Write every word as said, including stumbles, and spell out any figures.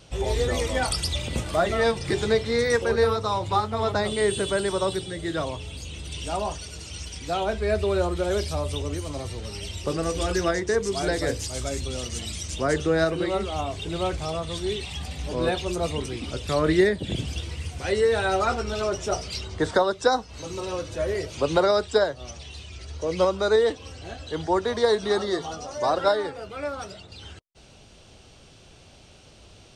भाई ये कितने की है पहले बताओ, बाद में बताएंगे, इससे पहले बताओ कितने की जावा जावा जावा भाई पे दो हजार रुपये अठारह सौ का भी, पंद्रह सौ का भी। पंद्रह सौ वाली वाइट है, ब्लैक है वाइट दो हजार रुपये वाइट दो हजार रुपये की, सिल्वर अठारह सौ की और ब्लैक पंद्रह सौ रुपये। अच्छा और ये भाई ये आया हुआ बंदर का बच्चा। किसका बच्चा? बंदर का बच्चा। ये बंदर का बच्चा है। कौन सा बंदर है ये? इम्पोर्टेड या इंडियन? ये बाहर का ये